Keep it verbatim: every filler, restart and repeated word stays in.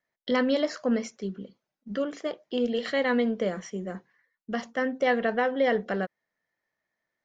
La miel es comestible, dulce y ligeramente ácida, bastante agradable al paladar.